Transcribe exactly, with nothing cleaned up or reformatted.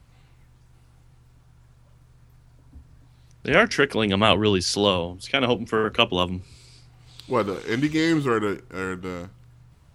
They are trickling them out really slow. I was kind of hoping for a couple of them. What, the indie games or the or the?